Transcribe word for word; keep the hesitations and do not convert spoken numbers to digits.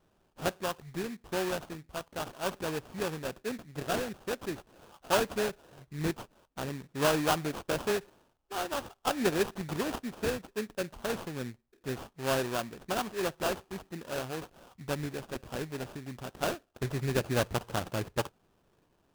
Headlock, dem Pro Wrestling Podcast, Ausgabe vierhundertdreiundvierzig. Heute mit einem Royal Rumble Special. Mal was anderes, die größten Fails und Enttäuschungen des Royal Rumbles. Mein Name ist Olaf Fleisch, ich bin euer Host und bei mir ist der Teil, wo das hier ein paar Teil. Das ist ein negativer Podcast, weil ich Bock